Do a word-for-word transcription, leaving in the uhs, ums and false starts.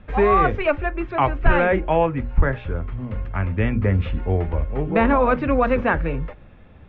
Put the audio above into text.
Say, oh, so you flip this way to the side. Apply all the pressure, hmm. and then bend she over. over. Bend her over to do what exactly?